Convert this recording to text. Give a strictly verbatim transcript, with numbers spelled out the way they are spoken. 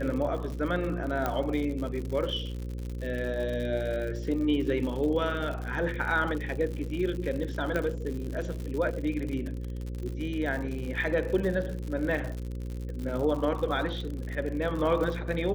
لما اوقف الزمن انا عمري ما بيكبرش، آه، سني زي ما هو، هلحق اعمل حاجات كتير كان نفسي اعملها بس للاسف الوقت بيجري بينا، ودي يعني حاجه كل الناس بتتمناها. ان هو النهارده معلش احنا بننام النهارده نصحى تاني يوم